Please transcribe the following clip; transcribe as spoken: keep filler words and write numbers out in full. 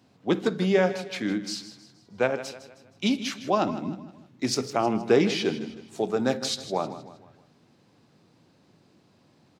with the Beatitudes that each one is a foundation for the next one.